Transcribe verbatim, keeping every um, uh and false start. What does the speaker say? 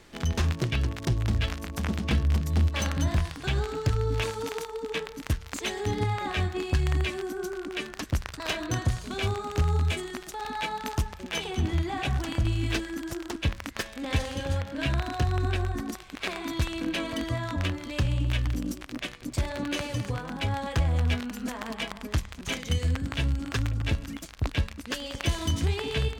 Please don't treat